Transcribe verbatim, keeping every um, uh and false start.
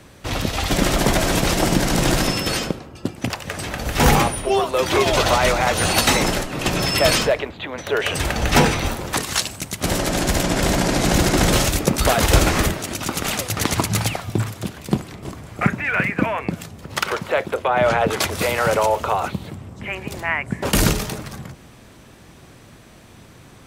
Op four located the biohazard container. Ten seconds to insertion. Five seconds. Artilla is on. Protect the biohazard container at all costs. Changing mags.